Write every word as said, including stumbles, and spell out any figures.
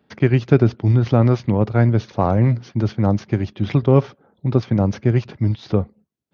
Finanzgerichte des Bundeslandes Nordrhein-Westfalen sind das Finanzgericht Düsseldorf und das Finanzgericht Münster.